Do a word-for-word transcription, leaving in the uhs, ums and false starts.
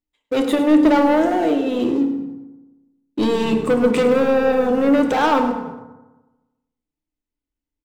hecho nuestra boda y, y como que no, no notábamos.